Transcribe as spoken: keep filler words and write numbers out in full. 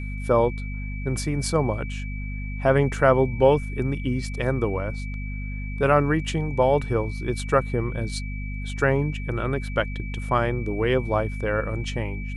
felt, and seen so much, having traveled both in the east and the west, that on reaching Bald Hills it struck him as strange and unexpected to find the way of life there unchanged,